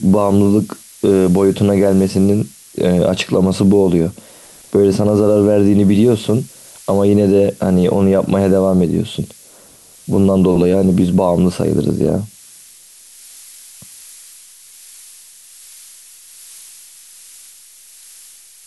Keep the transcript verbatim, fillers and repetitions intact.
bağımlılık e, boyutuna gelmesinin e, açıklaması bu oluyor. Böyle sana zarar verdiğini biliyorsun ama yine de hani onu yapmaya devam ediyorsun. Bundan dolayı hani biz bağımlı sayılırız ya.